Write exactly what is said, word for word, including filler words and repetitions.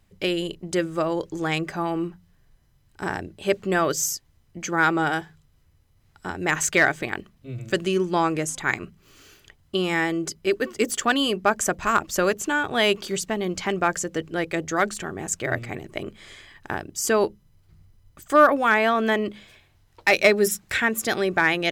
a DeVoe Lancome um, Hypnose Drama uh, mascara fan mm-hmm. for the longest time. And it it's twenty bucks a pop, so it's not like you're spending ten bucks at the like a drugstore mascara mm-hmm. kind of thing. Um, so for a while, and then I, I was constantly buying it.